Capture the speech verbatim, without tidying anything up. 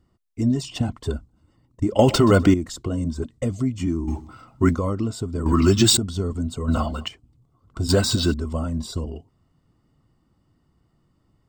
In this chapter, the Alter Rebbe explains that every Jew, regardless of their religious observance or knowledge, possesses a divine soul.